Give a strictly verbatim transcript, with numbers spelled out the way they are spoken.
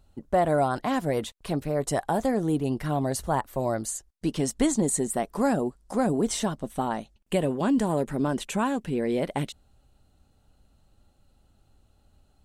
Better on average compared to other leading commerce platforms. Because businesses that grow, grow with Shopify. Get a one dollar per month trial period at